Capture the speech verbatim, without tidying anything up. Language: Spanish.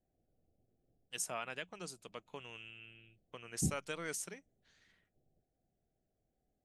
Estaban allá cuando se topa con un, con un extraterrestre